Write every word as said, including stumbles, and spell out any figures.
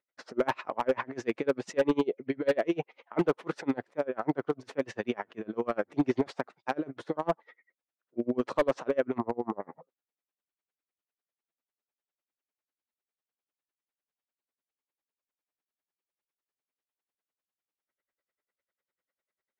سلاح أو أي حاجة زي كده، بس يعني بيبقى إيه، عندك فرصة إنك ت عندك ردة فعل سريعة كده، اللي هو تنجز نفسك في حالك بسرعة وتخلّص عليه قبل ما هو ما